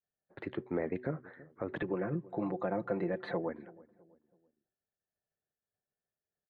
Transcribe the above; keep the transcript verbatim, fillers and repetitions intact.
Aptitud mèdica, el tribunal convocarà el candidat següent.